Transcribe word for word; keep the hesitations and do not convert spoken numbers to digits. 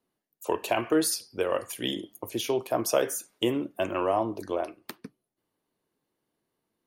For campers, there are three official campsites in and around the glen.